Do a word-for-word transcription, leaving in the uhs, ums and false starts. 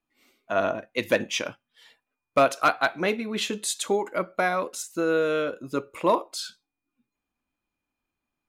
uh, adventure. But I, I, maybe we should talk about the the plot.